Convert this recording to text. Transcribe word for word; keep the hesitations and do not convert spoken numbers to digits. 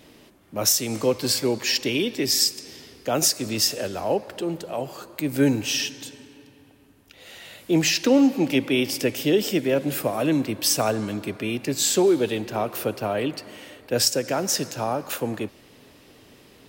Was im Gotteslob steht, ist ganz gewiss erlaubt und auch gewünscht. Im Stundengebet der Kirche werden vor allem die Psalmen gebetet, so über den Tag verteilt, dass der ganze Tag vom Gebet